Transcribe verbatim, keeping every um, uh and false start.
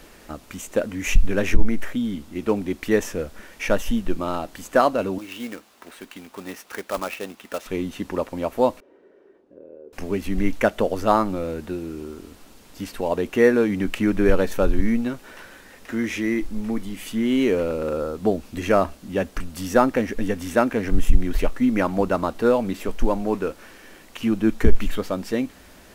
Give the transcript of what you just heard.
pista, du, de la géométrie et donc des pièces châssis de ma pistarde à l'origine, pour ceux qui ne connaîtraient pas ma chaîne et qui passeraient ici pour la première fois. Pour résumer, quatorze ans d'histoire avec elle, une Clio deux R S phase un que j'ai modifié, euh, bon déjà il y a plus de dix ans, quand je, il y a dix ans quand je me suis mis au circuit, mais en mode amateur, mais surtout en mode Clio deux Cup X soixante-cinq.